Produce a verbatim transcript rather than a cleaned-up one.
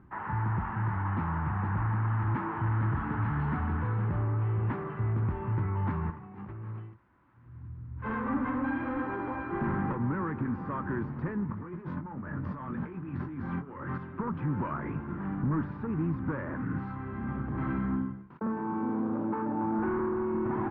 American soccer's ten greatest moments on A B C Sports, brought to you by Mercedes-Benz.